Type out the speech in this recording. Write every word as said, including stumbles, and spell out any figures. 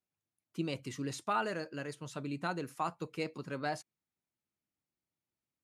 ti metti sulle spalle re la responsabilità del fatto che potrebbe ess